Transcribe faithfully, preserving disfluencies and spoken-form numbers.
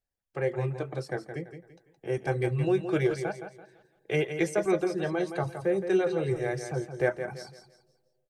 Pregunta para hacerte, eh, también muy curiosa. Eh, esta pregunta se llama el café de las realidades alternas.